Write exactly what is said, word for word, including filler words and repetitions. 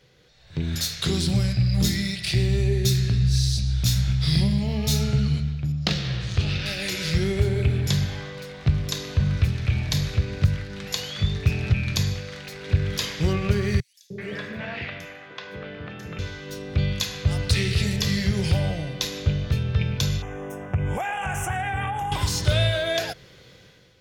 'Cause when we kiss on fire, well, I'm taking you home. Well, I say I wanna stay.